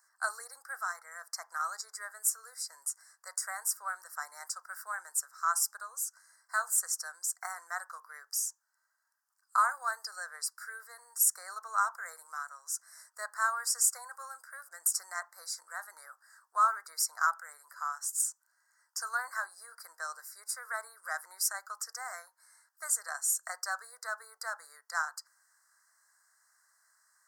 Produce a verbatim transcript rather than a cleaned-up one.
a leading provider of technology-driven solutions that transform the financial performance of hospitals, health systems, and medical groups. R one delivers proven, scalable operating models that power sustainable improvements to net patient revenue while reducing operating costs. To learn how you can build a future-ready revenue cycle today, visit us at w w w dot